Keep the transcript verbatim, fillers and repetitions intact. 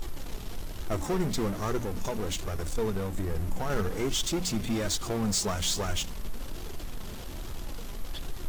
According to an article published by the Philadelphia Inquirer, H T T P S colon slash slash